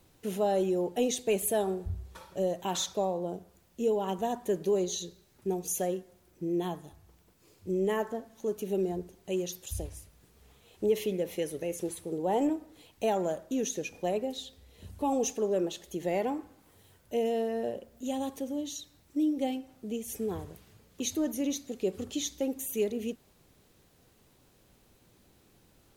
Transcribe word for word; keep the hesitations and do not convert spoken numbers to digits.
que veio a inspeção uh, à escola, eu à data de hoje não sei nada. Nada relativamente a este processo. Minha filha fez o décimo segundo ano, ela e os seus colegas, com os problemas que tiveram, uh, e à data de hoje ninguém disse nada. E estou a dizer isto porquê? Porque isto tem que ser evitado.